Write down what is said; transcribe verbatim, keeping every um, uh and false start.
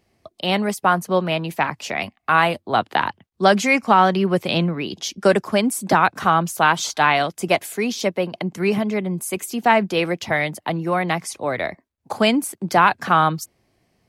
and responsible manufacturing. I love that. Luxury quality within reach. Go to quince.com slash style to get free shipping and three sixty-five day returns on your next order. Quince.com.